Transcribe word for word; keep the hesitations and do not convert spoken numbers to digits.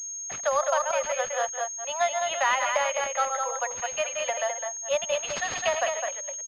Store പർച്ചേസുകൾക്ക് നിങ്ങൾ ഈ valid ആയ ഡിസ്കൗണ്ട് കൂപ്പൺ സ്വീകരിക്കില്ലെന്ന് എനിക്ക് വിശ്വസിക്കാൻ പറ്റുന്നില്ല.